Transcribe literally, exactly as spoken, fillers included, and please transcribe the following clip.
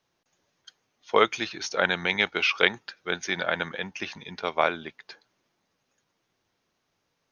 Folglich ist eine Menge beschränkt, wenn sie in einem endlichen Intervall liegt.